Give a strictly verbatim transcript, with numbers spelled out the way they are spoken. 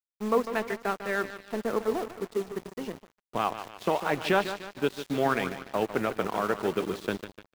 most metrics out there tend to overlook, which is the decision. Wow. So I just this morning opened up an article that was sent